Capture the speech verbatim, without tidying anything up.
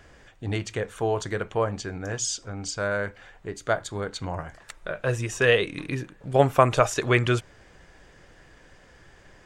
You need to get four to get a point in this, and so it's back to work tomorrow. As you say, one fantastic win does